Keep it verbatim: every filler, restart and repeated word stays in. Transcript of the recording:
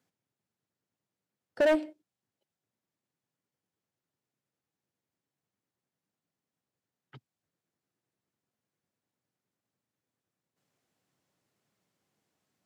그래.